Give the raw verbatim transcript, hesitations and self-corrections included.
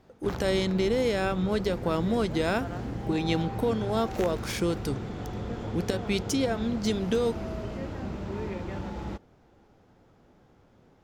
utaendelea moja kwa moja kwenye mkono wako wa kushoto. Utapitia mji mdogo